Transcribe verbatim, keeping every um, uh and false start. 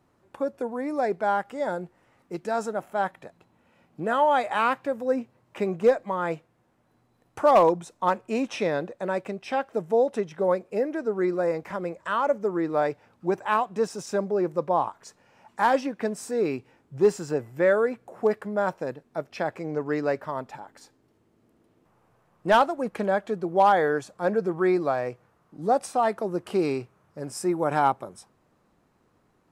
put the relay back in, it doesn't affect it. Now I actively can get my probes on each end, and I can check the voltage going into the relay and coming out of the relay without disassembly of the box. As you can see, this is a very quick method of checking the relay contacts. Now that we've connected the wires under the relay, let's cycle the key and see what happens.